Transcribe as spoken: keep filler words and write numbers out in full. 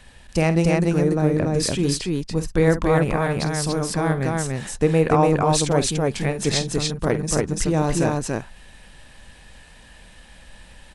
Standing in the gray light of the street, with bare body arms and soiled garments, they made all the more striking transition from the brightness of the piazza.